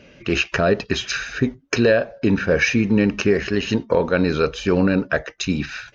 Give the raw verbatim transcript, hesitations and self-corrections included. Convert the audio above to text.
Tätigkeit ist Fickler in verschiedenen kirchlichen Organisationen aktiv.